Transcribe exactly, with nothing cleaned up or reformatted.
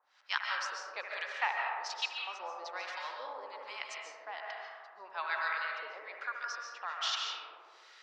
The utmost the Scout could effect was to keep the muzzle of his rifle a little in advance of his friend, to whom, however, it answered every purpose as a charged shield.